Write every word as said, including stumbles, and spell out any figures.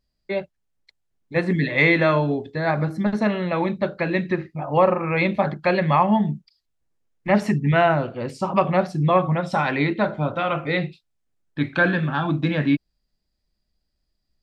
لازم العيلة وبتاع. بس مثلا لو انت اتكلمت في حوار ينفع تتكلم معاهم، نفس الدماغ، صاحبك نفس دماغك ونفس عقليتك، فهتعرف ايه تتكلم معاه والدنيا دي.